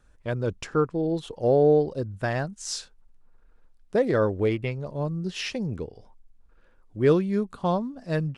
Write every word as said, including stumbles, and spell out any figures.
and the turtles all advance. They are waiting on the shingle. Will you come and